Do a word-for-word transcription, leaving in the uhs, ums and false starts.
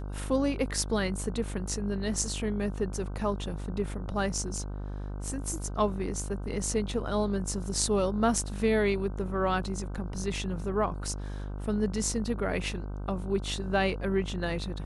fully explains the difference in the necessary methods of culture for different places, since it's obvious that the essential elements of the soil must vary with the varieties of composition of the rocks, from the disintegration of which they originated.